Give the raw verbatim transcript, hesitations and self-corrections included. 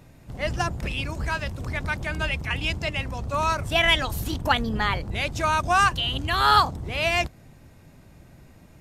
Es la piruja de tu jefa que anda de caliente en el motor. Cierra el hocico, animal. ¿Le echo agua? ¡Que no! ¡Le